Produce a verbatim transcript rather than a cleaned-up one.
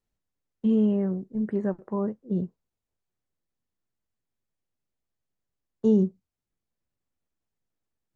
Eh, empieza por I. I.